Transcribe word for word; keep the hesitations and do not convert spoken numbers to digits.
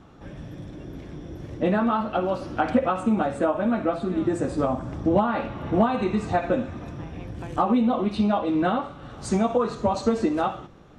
And I'm, I was, I kept asking myself and my grassroots leaders as well, why? Why did this happen? Are we not reaching out enough? Singapore is prosperous enough.